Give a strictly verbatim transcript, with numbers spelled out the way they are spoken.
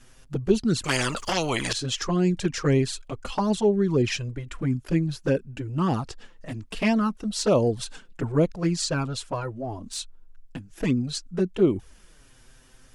The businessman always is trying to trace a causal relation between things that do not and cannot themselves directly satisfy wants and things that do.